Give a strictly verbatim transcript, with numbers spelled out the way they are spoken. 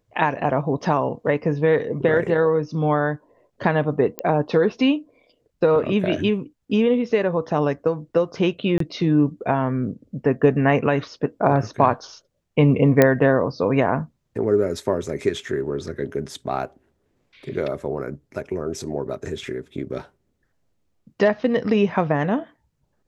at, at a hotel, right? Because Ver- Veradero right. is more kind of a bit uh, touristy. So okay. even, even even if you stay at a hotel, like they'll they'll take you to um, the good nightlife sp- uh, okay. spots in, in Veradero. So yeah. And what about as far as like history? Where's like a good spot to go if I want to like learn some more about the history of Cuba? Definitely Havana.